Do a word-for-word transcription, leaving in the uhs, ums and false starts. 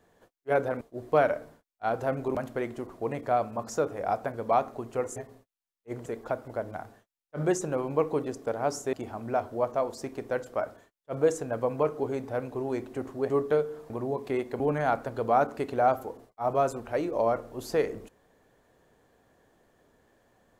युवा धर्म ऊपर धर्मगुरु मंच पर एकजुट होने का मकसद है आतंकवाद को जड़ से एक से खत्म करना। छब्बीस नवंबर को जिस तरह से कि हमला हुआ था उसी के तर्ज पर छब्बीस नवंबर को ही धर्मगुरु एकजुट हुए। जुट गुरुओं के गुरुओं ने आतंकवाद के खिलाफ आवाज उठाई और उसे